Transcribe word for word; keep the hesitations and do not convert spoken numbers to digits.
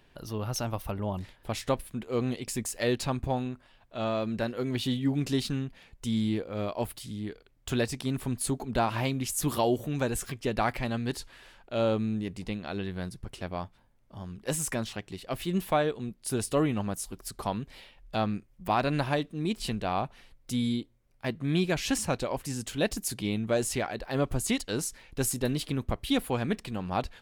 also hast du einfach verloren. Verstopft mit irgendeinem X X L-Tampon, ähm, dann irgendwelche Jugendlichen, die äh, auf die Toilette gehen vom Zug, um da heimlich zu rauchen, weil das kriegt ja da keiner mit. Ähm, ja, die denken alle, die wären super clever. Ähm, es ist ganz schrecklich. Auf jeden Fall, um zu der Story nochmal zurückzukommen, ähm, war dann halt ein Mädchen da, die halt mega Schiss hatte, auf diese Toilette zu gehen, weil es ja halt einmal passiert ist, dass sie dann nicht genug Papier vorher mitgenommen hat